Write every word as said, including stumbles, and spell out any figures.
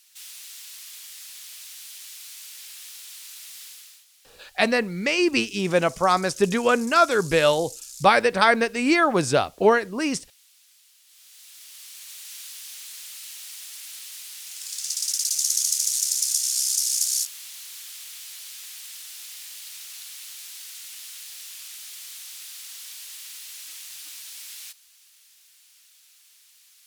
And then maybe even a promise to do another bill by the time that the year was up, or at least